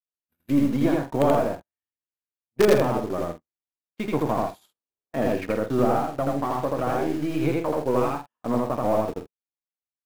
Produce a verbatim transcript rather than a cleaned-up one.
Vendi agora. Deu errado o plano. O que, que eu faço? É, a gente vai precisar dar um passo atrás e recalcular a nossa rota.